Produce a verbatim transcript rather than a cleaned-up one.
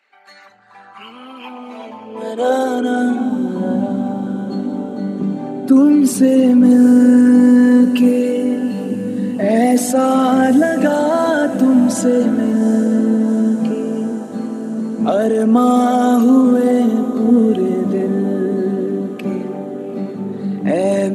तुमसे मिलके ऐसा लगा, तुमसे मिलके अरमां हुए पूरे दिल के।